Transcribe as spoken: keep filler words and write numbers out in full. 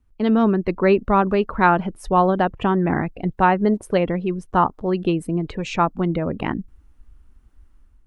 In a moment, the great Broadway crowd had swallowed up John Merrick, and five minutes later he was thoughtfully gazing into a shop window again.